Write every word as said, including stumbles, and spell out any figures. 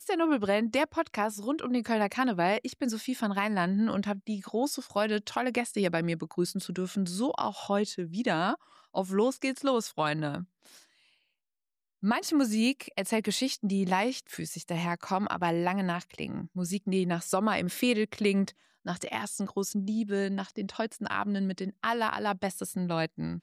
Der Nobel brennt, der Podcast rund um den Kölner Karneval. Ich bin Sophie von Rheinlanden und habe die große Freude, tolle Gäste hier bei mir begrüßen zu dürfen. So auch heute wieder. Auf los geht's los, Freunde. Manche Musik erzählt Geschichten, die leichtfüßig daherkommen, aber lange nachklingen. Musik, die nach Sommer im Veedel klingt, nach der ersten großen Liebe, nach den tollsten Abenden mit den aller, allerbestesten Leuten.